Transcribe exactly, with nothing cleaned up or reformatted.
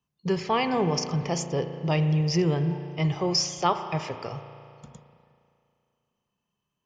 The final was contested by New Zealand and host South Africa.